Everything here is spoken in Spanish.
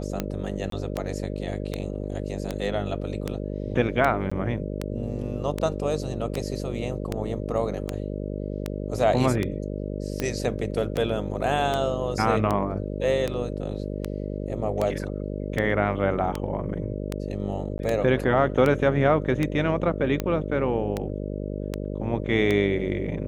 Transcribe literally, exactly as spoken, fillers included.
bastante, man, ya no se parece a quien, a quien, a quien era en la película. Delgada, me imagino. No tanto eso, sino que se hizo bien, como bien progre, man. O sea, ¿cómo hizo, así? Sí, se pintó el pelo de morado, ah, se no, el pelo, entonces Emma Watson. Qué, qué gran relajo, amén. Simón, pero... Pero que los actores, ¿te has fijado que sí tienen otras películas, pero como que